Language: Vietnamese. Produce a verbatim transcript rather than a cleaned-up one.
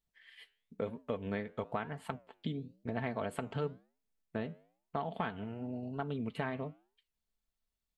ở ở người ở quán là xăng kim, người ta hay gọi là xăng thơm đấy, nó cũng khoảng năm nghìn một chai thôi.